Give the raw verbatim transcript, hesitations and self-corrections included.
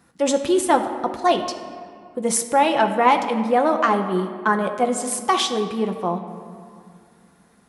There's a piece of a plate with a spray of red and yellow ivy on it that is especially beautiful.